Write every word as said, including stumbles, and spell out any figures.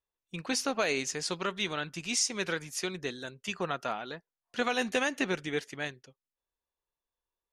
In questo paese sopravvivono antichissime tradizioni dell'Antico Natale, prevalentemente per divertimento.